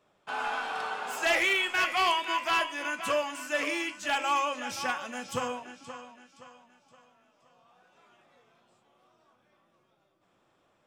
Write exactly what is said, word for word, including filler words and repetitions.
زهی مقام و قدر تو، زهی جلال و شأن تو.